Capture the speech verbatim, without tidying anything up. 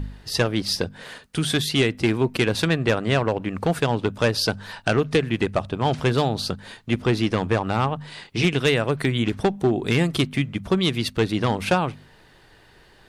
service. Tout ceci a été évoqué la semaine dernière lors d'une conférence de presse à l'hôtel du département en présence du président Bernard. Gilles Ray a recueilli les propos et inquiétudes du premier vice-président en charge